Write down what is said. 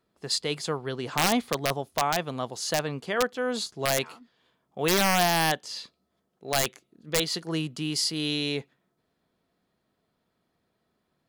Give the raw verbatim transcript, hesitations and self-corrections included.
the stakes are really high for level five and level seven characters. Like, yeah. we are at, like, basically D C